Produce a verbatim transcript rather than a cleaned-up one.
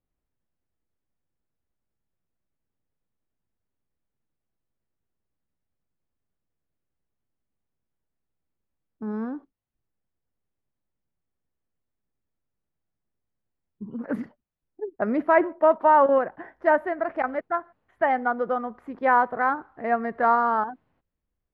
Mm? Mi fai un po' paura. Cioè, sembra che a metà stai andando da uno psichiatra e a metà...